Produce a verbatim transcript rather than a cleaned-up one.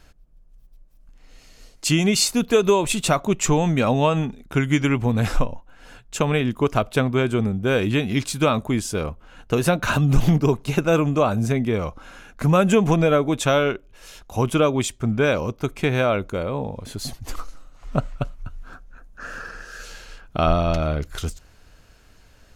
지인이 시도 때도 없이 자꾸 좋은 명언 글귀들을 보내요. 처음에 읽고 답장도 해줬는데 이젠 읽지도 않고 있어요. 더 이상 감동도 깨달음도 안 생겨요. 그만 좀 보내라고 잘 거절하고 싶은데 어떻게 해야 할까요? 좋습니다. 아, 그렇죠.